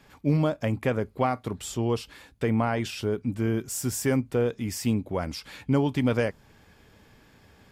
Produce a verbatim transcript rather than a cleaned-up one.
Uma em cada quatro pessoas tem mais de sessenta e cinco anos. Na última década,